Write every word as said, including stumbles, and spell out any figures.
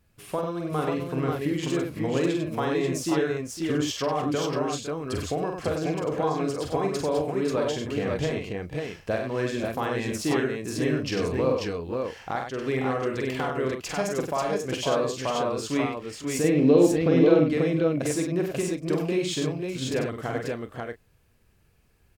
funneling money from a fugitive Malaysian financier through straw donors to former President Obama's twenty twelve re-election campaign. That Malaysian financier is named Joe Low. Actor Leonardo DiCaprio testified at Michelle's trial this week, saying Low planned on giving a significant donation to the Democratic